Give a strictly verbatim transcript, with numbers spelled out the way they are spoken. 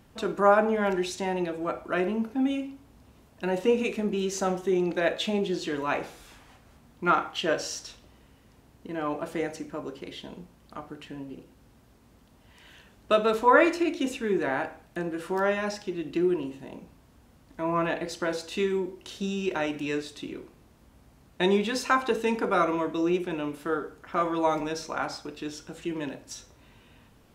To broaden your understanding of what writing can be, and I think it can be something that changes your life, not just, you know, a fancy publication opportunity. But before I take you through that, and before I ask you to do anything, I want to express two key ideas to you. And you just have to think about them or believe in them for however long this lasts, which is a few minutes.